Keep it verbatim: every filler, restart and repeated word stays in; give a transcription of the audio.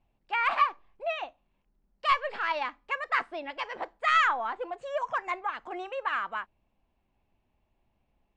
แกนี่แกเป็นใครอะแกมาตัดสินนะแกเป็นพระเจ้าเหรอถึงมาชี้ว่าคนนั้นบาปคนนี้ไม่บาปอะ